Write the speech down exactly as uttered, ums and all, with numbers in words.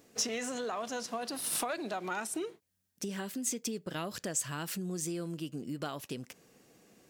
Die These lautet heute folgendermaßen: Die Hafen City braucht das Hafenmuseum gegenüber auf dem